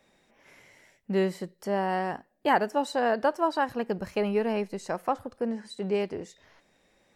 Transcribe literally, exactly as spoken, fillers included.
Dus het, uh, ja, dat was, uh, dat was eigenlijk het begin. En Jurre heeft dus zelf vastgoedkunde gestudeerd. Dus